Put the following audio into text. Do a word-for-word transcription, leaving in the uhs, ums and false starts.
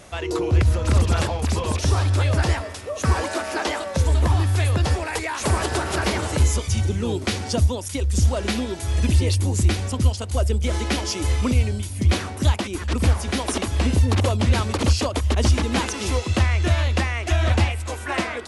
Pas les coups résonnent comme un renfort. Je m'en les la merde, je m'en les la merde. Je m'en mes fesses, même pour la liard. Je m'en les la merde. C'est sorti de l'ombre, j'avance quel que soit le nombre de pièges posés. S'enclenche la troisième guerre déclenchée. Mon ennemi fuit, traqué, l'offensive lancée. Mon coup comme une arme de choc, agit démasqué.